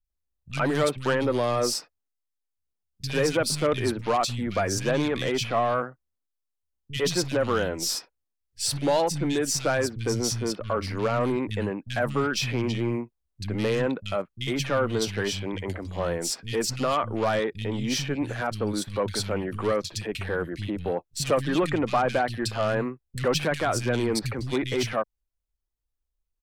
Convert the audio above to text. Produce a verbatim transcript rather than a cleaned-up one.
I'm your host, Brandon Laws. Today's episode is brought to you by Xenium H R. It just never ends. Small to mid-sized businesses are drowning in an ever-changing demand of H R administration and compliance. It's not right, and you shouldn't have to lose focus on your growth to take care of your people. So if you're looking to buy back your time, go check out Xenium's complete H R.